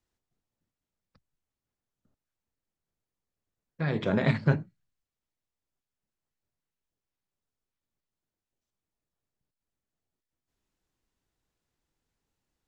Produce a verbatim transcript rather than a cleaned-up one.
Hai chó nè.